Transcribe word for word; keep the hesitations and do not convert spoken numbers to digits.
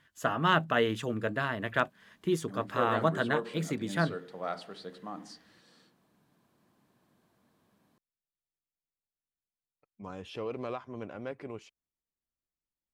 สามารถไปชมกันได้นะครับที่สุขภาวัฒนะ Exhibition ما الشاورما لحمة من أماكن وش